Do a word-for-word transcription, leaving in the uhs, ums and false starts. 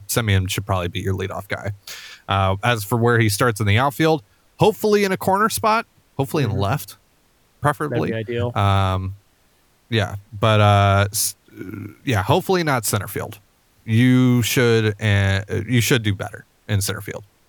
Semien should probably be your leadoff guy. Uh, as for where he starts in the outfield, hopefully in a corner spot, hopefully mm-hmm. in left, preferably. That'd be ideal. Um, yeah, but uh, yeah, hopefully not center field. You should uh, you should do better in center field.